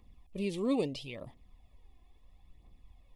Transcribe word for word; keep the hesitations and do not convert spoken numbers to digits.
but he's ruined here.